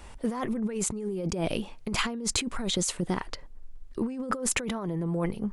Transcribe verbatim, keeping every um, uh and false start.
That would waste nearly a day, and time is too precious for that. We will go straight on in the morning.